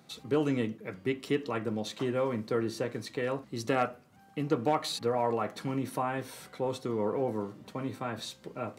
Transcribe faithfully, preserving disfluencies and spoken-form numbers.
Building a, a big kit like the Mosquito in thirty second scale is that in the box there are like twenty-five, close to or over twenty-five uh,